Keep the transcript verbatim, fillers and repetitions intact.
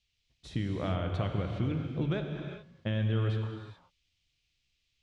to uh, talk about food a little bit, and there was